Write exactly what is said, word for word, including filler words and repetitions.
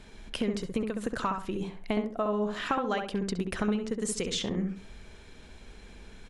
him to think of the coffee, and oh, how like him to be coming to the station.